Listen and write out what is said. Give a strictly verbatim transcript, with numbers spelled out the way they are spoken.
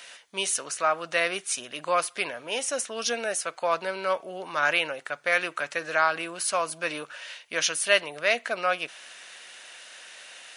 Misa u slavu Devici ili Gospina misa služena je svakodnevno u Marijinoj kapeli u katedrali u Salisburyu. Još od srednjeg veka mnogi